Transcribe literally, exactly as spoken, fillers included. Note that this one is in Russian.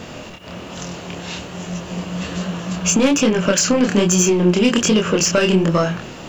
снятие на форсунок на дизельном двигателе volkswagen два